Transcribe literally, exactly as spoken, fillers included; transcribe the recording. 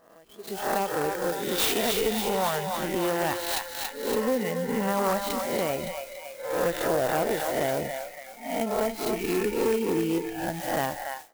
She discovered was that she had been born to be elect. The women didn't know what to say, what to let others say, and what to beautifully leave unsaid.